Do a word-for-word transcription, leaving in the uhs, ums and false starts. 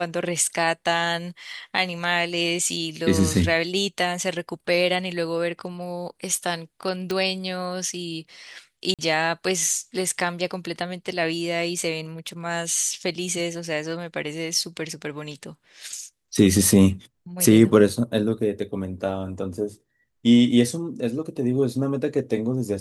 cuando rescatan animales y Sí, sí, los sí. rehabilitan, se recuperan y luego ver cómo están con dueños y, y ya pues les cambia completamente la vida y se ven mucho más felices, o sea, eso me parece súper, súper bonito, Sí, sí, sí. muy Sí, lindo. por eso es lo que te comentaba. Entonces, y, y eso es lo que te digo, es una meta que tengo desde